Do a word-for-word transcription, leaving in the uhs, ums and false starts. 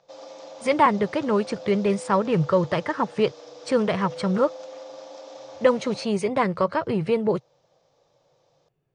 Diễn đàn được kết nối trực tuyến đến sáu điểm cầu tại các học viện, trường đại học trong nước. Đồng chủ trì diễn đàn có các ủy viên Bộ